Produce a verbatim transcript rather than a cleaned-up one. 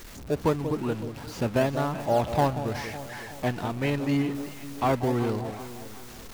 open woodland, savanna or thorn bush, and are mainly arboreal.